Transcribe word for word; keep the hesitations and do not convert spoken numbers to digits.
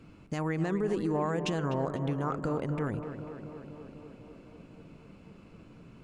Now remember that you are a general and do not go and drink.